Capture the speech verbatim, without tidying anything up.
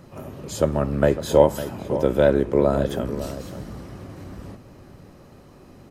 Someone makes off with a valuable item.